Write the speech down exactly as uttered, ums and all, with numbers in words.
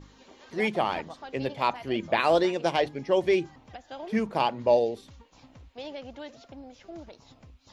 three times in the top three balloting of the Heisman Trophy, two Cotton Bowls. Weniger Geduld, ich bin nämlich hungrig.